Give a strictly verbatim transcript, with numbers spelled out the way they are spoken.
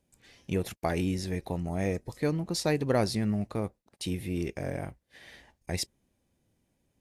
em outro país, ver como é. Porque eu nunca saí do Brasil, nunca tive é, a